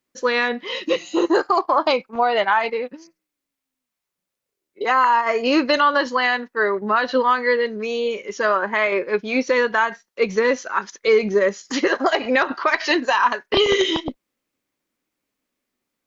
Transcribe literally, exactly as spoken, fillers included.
land like more than I do. Yeah, you've been on this land for much longer than me. So, hey, if you say that that exists, I- it exists. Like, no questions asked.